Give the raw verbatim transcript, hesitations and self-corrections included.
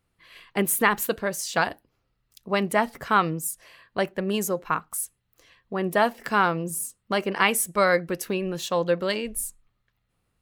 and snaps the purse shut. When death comes like the measles pox, when death comes like an iceberg between the shoulder blades,